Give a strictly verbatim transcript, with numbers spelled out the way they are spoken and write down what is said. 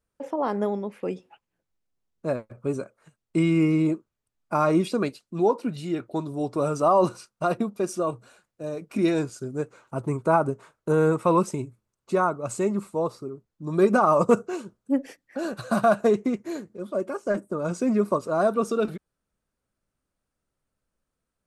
Eu falar, não, não foi. É, pois é. E aí, justamente, no outro dia, quando voltou às aulas, aí o pessoal, é, criança, né, atentada, ah, falou assim: Tiago, acende o fósforo no meio da aula. Aí eu falei: tá certo, então, eu acendi o fósforo. Aí a professora viu